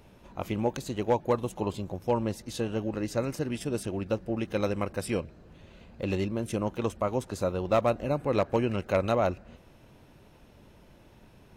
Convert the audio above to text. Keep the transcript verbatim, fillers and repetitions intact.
Afirmó que se llegó a acuerdos con los inconformes y se regularizará el servicio de seguridad pública en la demarcación. El edil mencionó que los pagos que se adeudaban eran por el apoyo en el carnaval